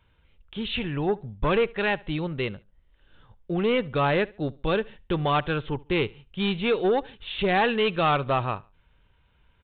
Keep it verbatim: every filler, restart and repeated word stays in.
किश लोक बड़े घरैती होंदे न। उ'नें गायक उप्पर टमाटर सु'ट्टे की जे ओह् शैल नेईं गा 'रदा हा।